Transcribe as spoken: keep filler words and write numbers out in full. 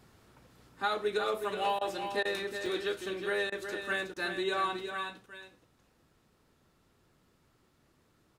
How'd we go from walls and caves to Egyptian graves to print and beyond print?